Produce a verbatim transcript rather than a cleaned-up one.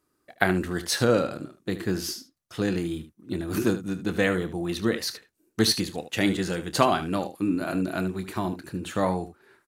and return, because clearly, you know, the, the, the variable is risk. Risk is what changes over time, not and, and and we can't control